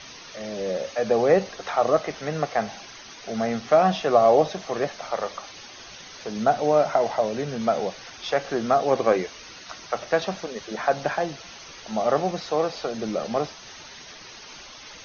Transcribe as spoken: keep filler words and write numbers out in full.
ادوات اتحركت من مكانها وما ينفعش العواصف والريح تحركها في المأوى او حوالين المأوى، شكل المأوى اتغير، فاكتشفوا ان في حد حي. اما قربوا بالصور بالاقمار